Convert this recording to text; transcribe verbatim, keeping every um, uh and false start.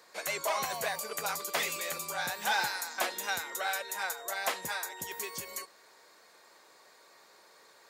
My A-ball in the back to the block with the bass, man, I'm riding high, riding high, riding high, riding high. Can you picture me?